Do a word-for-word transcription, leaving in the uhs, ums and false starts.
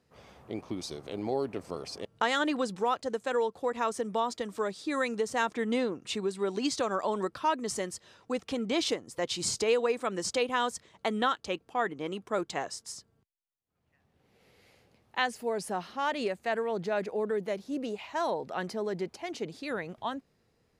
inclusive and more diverse. Ayani was brought to the federal courthouse in Boston for a hearing this afternoon. She was released on her own recognizance with conditions that she stay away from the State House and not take part in any protests. As for Sahadi, a federal judge ordered that he be held until a detention hearing on